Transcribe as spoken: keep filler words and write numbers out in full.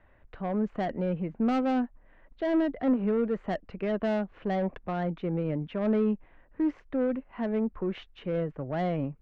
Tom sat near his mother. Janet and Hilda sat together, flanked by Jimmy and Johnny, who stood having pushed chairs away.